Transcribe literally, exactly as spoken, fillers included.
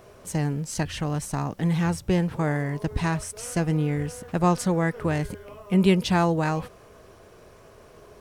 and sexual assault, and has been for the past seven years. I've also worked with Indian child welfare